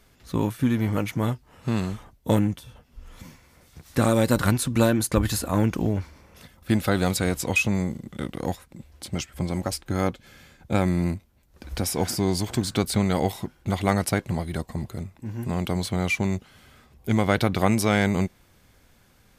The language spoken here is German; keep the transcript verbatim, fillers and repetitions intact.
So fühle ich mich manchmal. Hm. Und da weiter dran zu bleiben, ist, glaube ich, das A und O. Auf jeden Fall, wir haben es ja jetzt auch schon, auch zum Beispiel von unserem Gast gehört, ähm, dass auch so Suchtdrucksituationen ja auch nach langer Zeit nochmal wiederkommen können. Mhm. Na, und da muss man ja schon immer weiter dran sein und